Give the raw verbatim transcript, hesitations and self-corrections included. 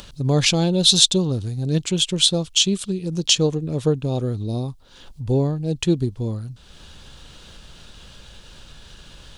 The Marchioness is still living, and interests herself chiefly in the children of her daughter-in-law, born and to be born.